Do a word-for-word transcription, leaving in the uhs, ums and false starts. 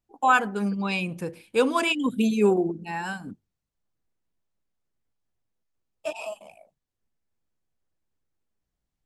Concordo muito. Eu morei no Rio, né?